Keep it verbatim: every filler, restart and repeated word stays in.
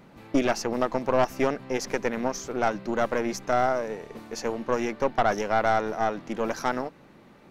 Y la segunda comprobación es que tenemos la altura prevista eh, según proyecto para llegar al, al tiro lejano,